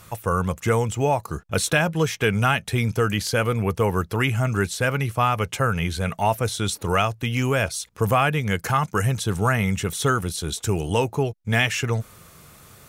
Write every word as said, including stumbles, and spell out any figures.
firm of Jones Walker, established in nineteen thirty-seven with over three hundred seventy-five attorneys and offices throughout the U S, providing a comprehensive range of services to a local, national,